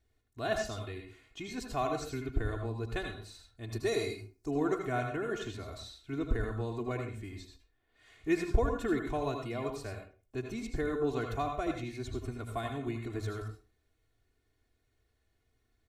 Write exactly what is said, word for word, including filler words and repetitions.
Last Sunday, Jesus taught us through the parable of the tenants, and today, the Word of God nourishes us through the parable of the wedding feast. It is important to recall at the outset that these parables are taught by Jesus within the final week of his earth.